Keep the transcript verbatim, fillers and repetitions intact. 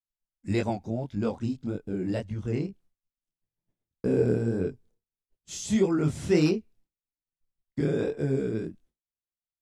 les rencontres, leur rythme, euh, la durée, euh, sur le fait que euh,